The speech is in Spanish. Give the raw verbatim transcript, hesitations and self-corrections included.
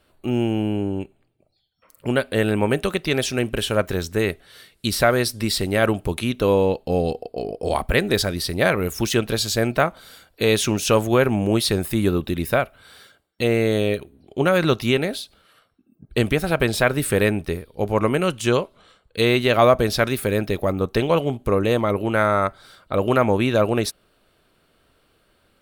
Mmm, Una, en el momento que tienes una impresora tres D y sabes diseñar un poquito o, o, o aprendes a diseñar, Fusion trescientos sesenta es un software muy sencillo de utilizar. Eh, una vez lo tienes, empiezas a pensar diferente, o por lo menos yo he llegado a pensar diferente. Cuando tengo algún problema, alguna, alguna movida, alguna historia,